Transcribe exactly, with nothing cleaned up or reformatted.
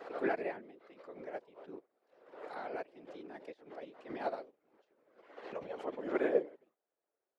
puedo hablar realmente con gratitud a la Argentina, que es un país que me ha dado mucho. Lo mío fue muy breve.